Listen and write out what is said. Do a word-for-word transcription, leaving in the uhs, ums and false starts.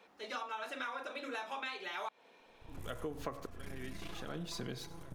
จะยอมเราแล้วใช่ไหมว่าจะไม่ดูแลพ่อแม่อีกแล้วอะJako fakt největší challenge si myslím.